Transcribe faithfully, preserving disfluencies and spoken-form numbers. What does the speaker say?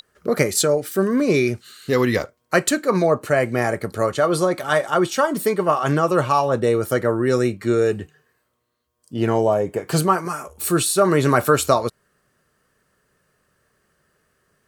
Okay, so for me... Yeah, what do you got? I took a more pragmatic approach. I was like, I, I was trying to think about another holiday with like a really good, you know, like, because my, my, for some reason, my first thought was